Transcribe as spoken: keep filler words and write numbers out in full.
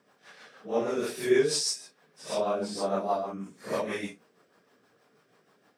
One of the first times when my mum got me